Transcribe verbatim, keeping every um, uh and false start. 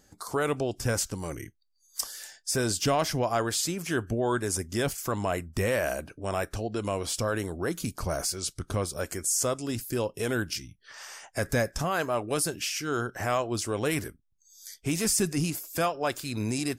Incredible testimony. Says, Joshua, I received your board as a gift from my dad when I told him I was starting Reiki classes because I could suddenly feel energy. At that time, I wasn't sure how it was related. He just said that he felt like he needed